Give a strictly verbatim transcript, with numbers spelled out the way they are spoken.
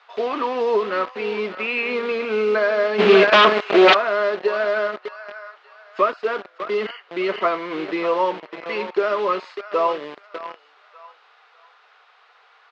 يدخلون في دين الله أفواجا فسبح بحمد ربك واستغفر